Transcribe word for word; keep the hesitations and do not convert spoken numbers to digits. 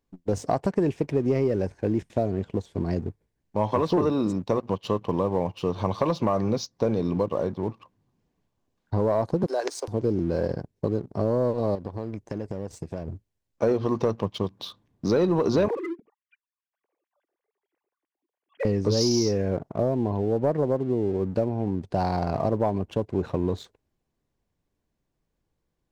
بس اعتقد الفكره دي هي اللي هتخليه فعلا يخلص في ميعاده. ما هو خلاص المفروض. فاضل تلات ماتشات ولا أربع ماتشات، هنخلص مع الناس التانية اللي بره عادي برضه. هو اعتقد لا لسه فاضل. فاضل اه ده فاضل ثلاثه بس فعلا. أيوة فاضل تلات ماتشات زي الب... زي آه، زي بس. اه ما هو بره برضو قدامهم بتاع اربع ماتشات ويخلصوا.